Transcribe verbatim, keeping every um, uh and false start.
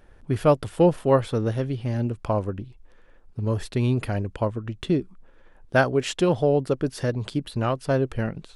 We felt the full force of the heavy hand of poverty, the most stinging kind of poverty too, that which still holds up its head and keeps an outside appearance,